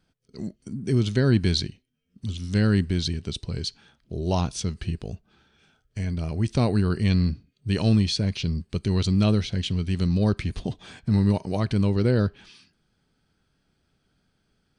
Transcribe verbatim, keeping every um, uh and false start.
it was very busy. It was very busy at this place. Lots of people. And uh, we thought we were in the only section, but there was another section with even more people. And when we walked in over there,